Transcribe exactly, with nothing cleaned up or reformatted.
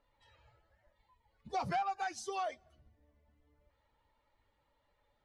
Novela das oito.